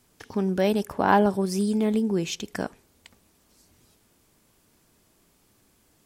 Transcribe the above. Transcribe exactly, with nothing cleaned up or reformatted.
cun bein e quala rosina linguistica.